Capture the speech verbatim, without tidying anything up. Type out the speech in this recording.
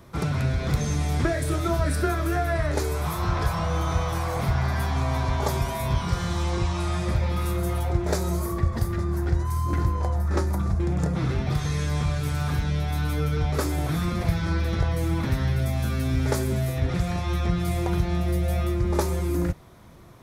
Make some noise, family!